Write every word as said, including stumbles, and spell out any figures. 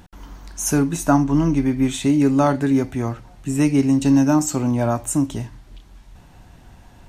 Sırbistan bunun gibi bir şeyi yıllardır yapıyor. Bize gelince neden sorun yaratsın ki?